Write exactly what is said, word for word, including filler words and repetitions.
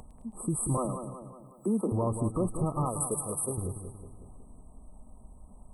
She smiled, even while she brushed her eyes with her fingers.